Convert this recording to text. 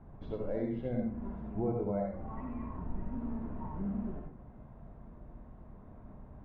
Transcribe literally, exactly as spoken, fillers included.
So Asian woodland.